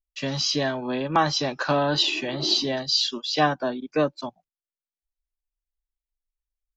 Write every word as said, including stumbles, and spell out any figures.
玄藓为蔓藓科玄藓属下的一个种。